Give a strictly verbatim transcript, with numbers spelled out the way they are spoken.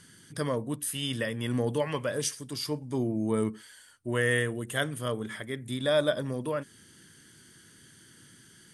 انت موجود فيه، لان الموضوع ما بقاش فوتوشوب و... و... وكانفا والحاجات دي. لا لا، الموضوع